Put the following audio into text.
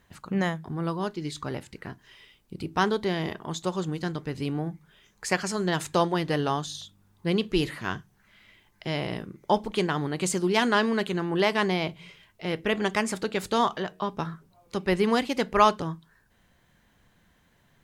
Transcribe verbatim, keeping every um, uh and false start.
εύκολο. Ναι. Ομολογώ ότι δυσκολεύτηκα. Γιατί πάντοτε ο στόχος μου ήταν το παιδί μου. Ξέχασα τον εαυτό μου εντελώς. Δεν υπήρχα. Ε, όπου και να ήμουν. Και σε δουλειά να ήμουν και να μου λέγανε ε, πρέπει να κάνεις αυτό και αυτό. Όπα, το παιδί μου έρχεται πρώτο.